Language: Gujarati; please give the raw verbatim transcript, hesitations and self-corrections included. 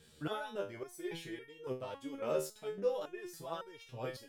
ઉનાળાના દિવસે શેરડીનો તાજો રસ ઠંડો અને સ્વાદિષ્ટ હોય છે.